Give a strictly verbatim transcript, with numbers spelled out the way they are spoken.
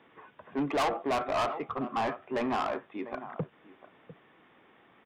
Sind laubblattartig und meist länger als diese.